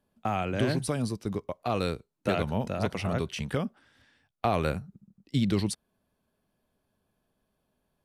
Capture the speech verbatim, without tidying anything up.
ale... dorzucając do tego, ale wiadomo, tak, tak, zapraszamy tak. do odcinka, ale i dorzucając